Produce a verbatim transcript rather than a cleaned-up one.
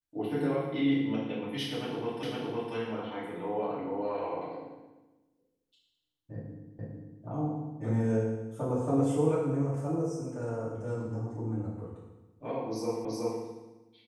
والفكره بقى في ايه، م- مفيش كمان اوفر كمان اوفر تايم ولا حاجه، اللي هو اللي هو اه يعني خلص خلص شغلك، من غير ما تخلص انت ده ده مطلوب منك برضه. اه بالظبط بالظبط.